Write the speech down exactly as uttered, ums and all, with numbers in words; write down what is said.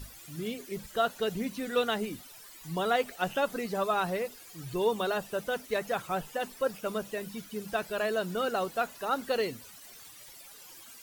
मी इतका कधी चिडलो नाही. मला एक असा फ्रीज हवा आहे जो मला सतत त्याच्या हास्यास्पद समस्यांची चिंता करायला न लावता काम करेल.